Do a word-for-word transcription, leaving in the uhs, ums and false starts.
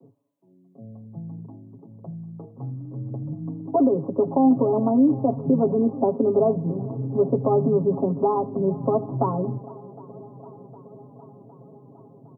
O Deixa Que Eu Conto é uma iniciativa do Unicef no Brasil. Você pode nos encontrar no Spotify,